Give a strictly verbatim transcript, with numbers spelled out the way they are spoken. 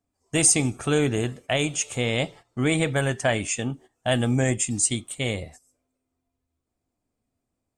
This included aged care, rehabilitation and emergency care.